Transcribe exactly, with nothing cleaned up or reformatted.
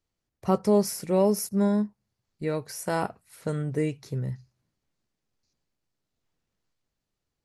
Patos Rolls mu yoksa fındıki mi?